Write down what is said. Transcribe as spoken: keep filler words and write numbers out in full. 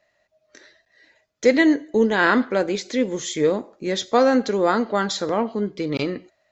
Tenen una ampla distribució i es poden trobar en qualsevol continent.